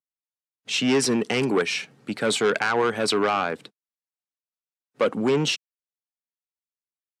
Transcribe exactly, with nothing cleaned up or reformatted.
She is in anguish because her hour has arrived. But when she